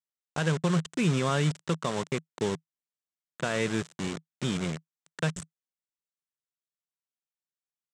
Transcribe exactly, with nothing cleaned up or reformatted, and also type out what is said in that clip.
あ、でもこの低いに割とかも結構使えるし、いいね。しかし、